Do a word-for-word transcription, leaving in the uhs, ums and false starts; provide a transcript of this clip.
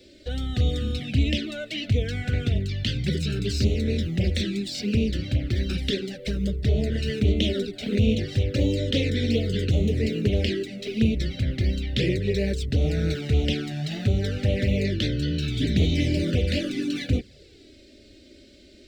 Oh, you are me, girl. Every time you see me, what do you see? I feel like I'm a born and you're the queen. Oh, baby, you're the only thing that I really need. Baby, that's why.